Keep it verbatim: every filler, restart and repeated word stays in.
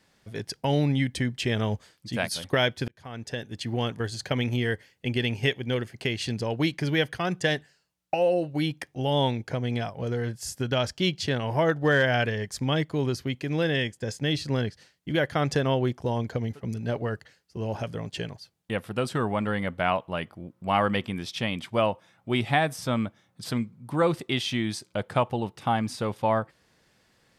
its own YouTube channel, so exactly. you can subscribe to the content that you want versus coming here and getting hit with notifications all week, because we have content all week long coming out, whether it's the DOS Geek channel, Hardware Addicts, Michael This Week in Linux, Destination Linux. You got content all week long coming from the network, so they'll all have their own channels. Yeah, for those who are wondering about like why we're making this change, well, we had some some growth issues a couple of times so far.